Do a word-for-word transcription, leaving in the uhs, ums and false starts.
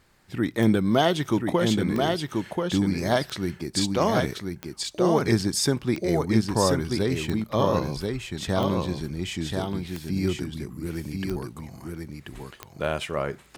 Three. And the magical Three. question and the magical is, question do we is, actually get do started? We actually get started? Or is it simply a reprioritization of challenges and issues challenges that we feel that we really need to work on? Really need to work on. That's right.